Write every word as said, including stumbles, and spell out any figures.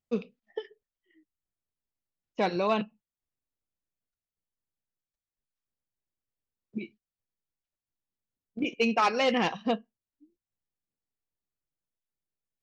Ừ, chuẩn luôn. Bị bị tính toán lên hả?